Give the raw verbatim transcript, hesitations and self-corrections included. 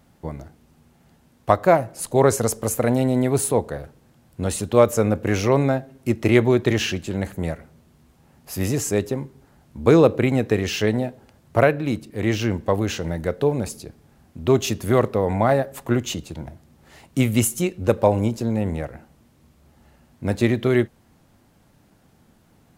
Пока скорость распространения невысокая, но ситуация напряженная и требует решительных мер. В связи с этим было принято решение продлить режим повышенной готовности до четвёртого мая включительно и ввести дополнительные меры. На территории